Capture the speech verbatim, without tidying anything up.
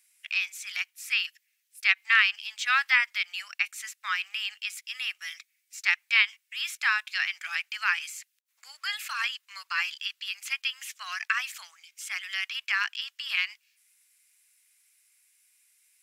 and select Save. Step nine. Ensure that the new access point name is enabled. Step ten. Restart your Android device. Google Fi Mobile A P N settings for iPhone. Cellular data A P N.